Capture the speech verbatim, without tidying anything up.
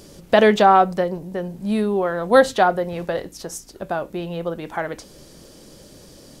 better job than, than you or a worse job than you, but it's just about being able to be a part of a team.